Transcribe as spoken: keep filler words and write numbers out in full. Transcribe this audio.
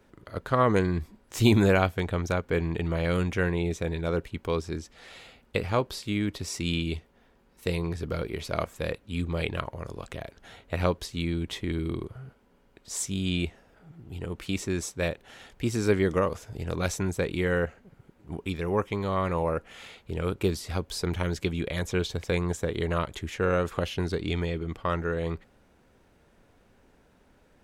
a common theme that often comes up in, in my own journeys and in other people's is it helps you to see things about yourself that you might not want to look at. It helps you to see, you know, pieces that pieces of your growth, you know, lessons that you're either working on, or, you know, it gives helps sometimes give you answers to things that you're not too sure of, questions that you may have been pondering.